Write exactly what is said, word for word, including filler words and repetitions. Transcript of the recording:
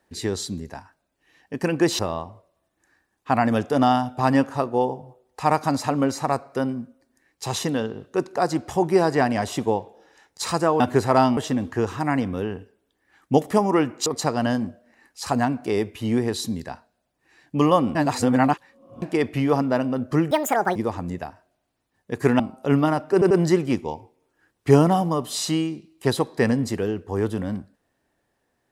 지었습니다. 그런 것에서 하나님을 떠나 반역하고 타락한 삶을 살았던 자신을 끝까지 포기하지 아니하시고 찾아온 그 사랑 오시는 그 하나님을 목표물을 쫓아가는 사냥개에 비유했습니다. 물론 사냥개에 비유한다는 건 불경스러워 보이기도 합니다. 그러나 얼마나 끈질기고 변함없이 계속되는지를 보여주는